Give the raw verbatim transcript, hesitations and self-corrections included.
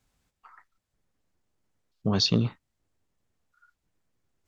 ¿Cómo así?